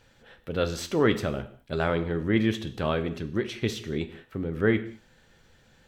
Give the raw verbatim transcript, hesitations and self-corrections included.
but as a storyteller, allowing her readers to dive into rich history from a very